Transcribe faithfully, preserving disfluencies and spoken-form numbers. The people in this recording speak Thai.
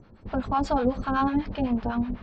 เปิดคอร์สสอนลูกค้าไหมเก่งจัง